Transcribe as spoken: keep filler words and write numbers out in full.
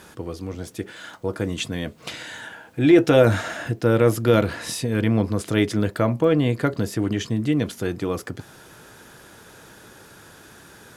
по возможности лаконичными. Лето – это разгар ремонтно-строительных кампаний. Как на сегодняшний день обстоят дела с капиталом?